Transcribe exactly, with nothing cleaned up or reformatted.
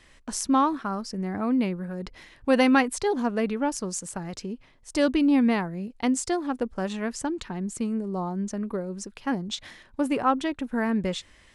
A small house in their own neighbourhood, where they might still have Lady Russell's society, still be near Mary, and still have the pleasure of sometimes seeing the lawns and groves of Kellynch, was the object of her ambition.